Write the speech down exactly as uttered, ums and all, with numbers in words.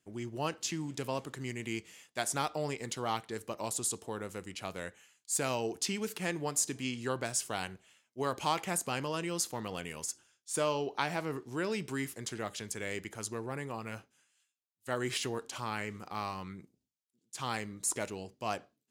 We want to develop a community that's not only interactive, but also supportive of each other. So Tea with Ken wants to be your best friend. We're a podcast by millennials for millennials. So I have a really brief introduction today because we're running on a very short time um, time schedule. But